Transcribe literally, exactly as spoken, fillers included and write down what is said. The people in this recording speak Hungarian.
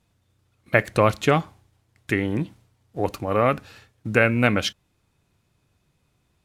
megtartja, tény, ott marad, de nem es